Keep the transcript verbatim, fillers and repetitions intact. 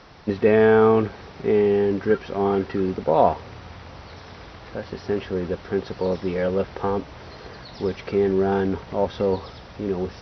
is down and drips onto the ball. So that's essentially the principle of the airlift pump, which can run also, you know, with